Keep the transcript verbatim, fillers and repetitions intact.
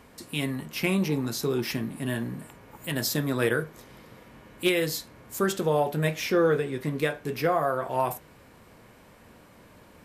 in changing the solution in, an, in a simulator is, first of all, to make sure that you can get the jar off